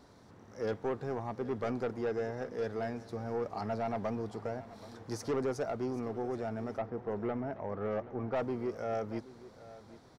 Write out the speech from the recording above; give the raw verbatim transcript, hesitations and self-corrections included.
airport है वहाँ पे भी बंद कर दिया गया है, एयरलाइंस जो है वो आना जाना बंद हो चुका है, जिसकी वजह से अभी उन लोगों को जाने में काफ़ी प्रॉब्लम है और उनका भी वी, वी,